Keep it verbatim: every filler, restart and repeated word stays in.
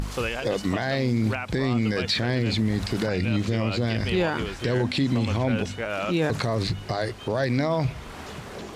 So they had the main thing that changed me today, you feel what I'm saying? Yeah. That will keep me humble. Yeah. Because like right now,